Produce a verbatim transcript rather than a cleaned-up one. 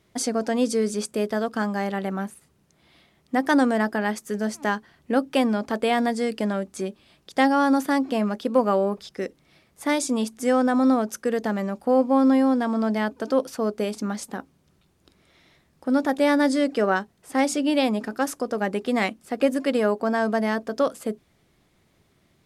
仕事に従事していたと考えられます。中野村から出土したろっけんの竪穴住居のうち、北側のさんけんは規模が大きく、祭祀に必要なものを作るための工房のようなものであったと想定しました。この竪穴住居は、祭祀儀礼に欠かすことができない酒造りを行う場であったと説